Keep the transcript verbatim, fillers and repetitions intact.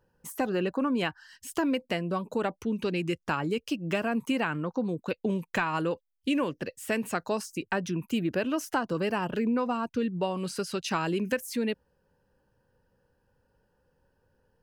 Il Ministero dell'Economia sta mettendo ancora a punto nei dettagli e che garantiranno comunque un calo. Inoltre, senza costi aggiuntivi per lo Stato, verrà rinnovato il bonus sociale in versione